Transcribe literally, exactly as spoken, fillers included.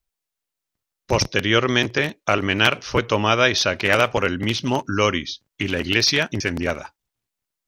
Posteriormente, Almenar fue tomada y saqueada por el mismo Loris, y la iglesia incendiada.